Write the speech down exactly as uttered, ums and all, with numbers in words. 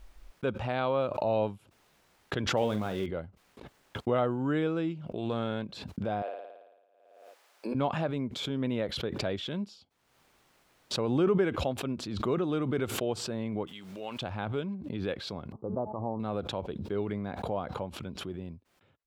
the power of controlling my ego, where I really learnt that not having too many expectations. So a little bit of confidence is good. A little bit of foreseeing what you want to happen is excellent. But that's a whole nother topic, building that quiet confidence within.